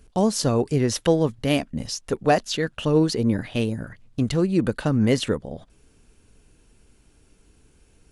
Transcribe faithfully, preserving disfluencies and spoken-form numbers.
Also, it is full of dampness that wets your clothes and your hair until you become miserable.